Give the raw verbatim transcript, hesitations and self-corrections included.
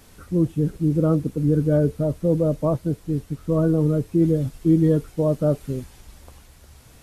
В случаях мигранты подвергаются особой опасности сексуального насилия или эксплуатации.